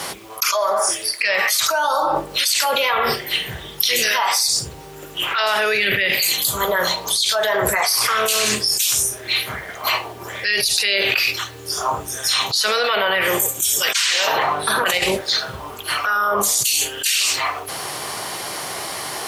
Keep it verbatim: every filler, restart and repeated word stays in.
Oh, go. Scroll. Scroll down. And okay. Press. Uh, who are we gonna pick? Oh, I know. Scroll down and press. Um, let's pick. Some of them are not even like uh-huh. unable. Um.